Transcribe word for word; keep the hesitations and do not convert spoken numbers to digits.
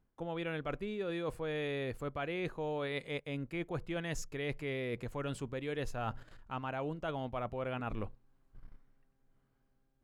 ¿Cómo vieron el partido? Digo, ¿fue, fue parejo? ¿En qué cuestiones crees que, que fueron superiores a, a Marabunta como para poder ganarlo?